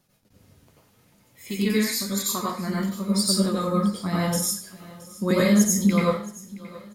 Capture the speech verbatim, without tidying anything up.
Figures for Scotland also undergo trials, Wales and York.